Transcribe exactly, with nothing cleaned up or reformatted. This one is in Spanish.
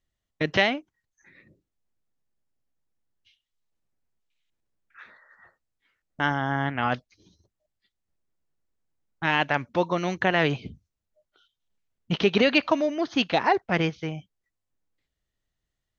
¿Cachai? Ah, no. Ah, tampoco nunca la vi. Es que creo que es como un musical, parece.